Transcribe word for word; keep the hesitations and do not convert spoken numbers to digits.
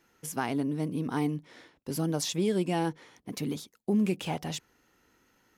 Bisweilen, wenn ihm ein besonders schwieriger, natürlich umgekehrter